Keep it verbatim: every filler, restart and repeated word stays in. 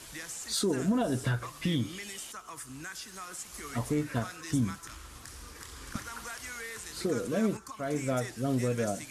So muna da tag P, akwai tag T. So let me try that. Zan gwada